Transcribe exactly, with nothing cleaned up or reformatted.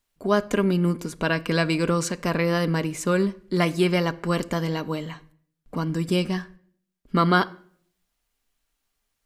Cuatro minutos para que la vigorosa carrera de Marisol la lleve a la puerta de la abuela. Cuando llega, mamá...